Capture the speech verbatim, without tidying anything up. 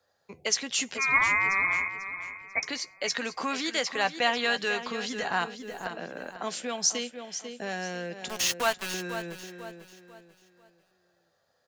Est-ce que tu penses est-ce que est-ce que le Covid, est-ce que la période Covid a euh, influencé euh, ton choix de